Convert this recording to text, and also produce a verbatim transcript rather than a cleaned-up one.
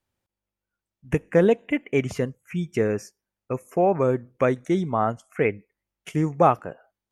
The collected edition features a foreword by Gaiman's friend Clive Barker.